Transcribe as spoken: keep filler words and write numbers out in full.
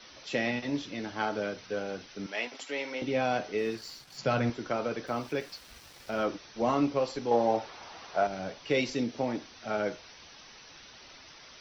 change in how the, the, the mainstream media is starting to cover the conflict. Uh, one possible uh, case in point uh,